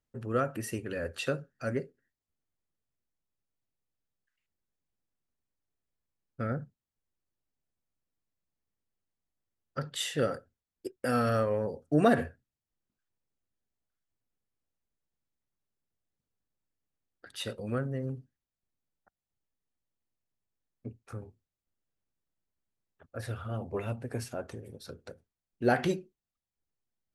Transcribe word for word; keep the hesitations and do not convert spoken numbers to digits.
बुरा किसी के लिए अच्छा। आगे। हाँ। अच्छा। अ, उमर। अच्छा, उमर नहीं। तो अच्छा हाँ, बुढ़ापे का साथी नहीं हो सकता। लाठी।